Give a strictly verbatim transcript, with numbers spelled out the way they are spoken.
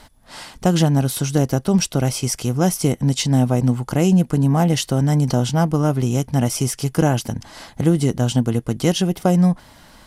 Также она рассуждает о том, что российские власти, начиная войну в Украине, понимали, что она не должна была влиять на российских граждан. Люди должны были поддерживать войну,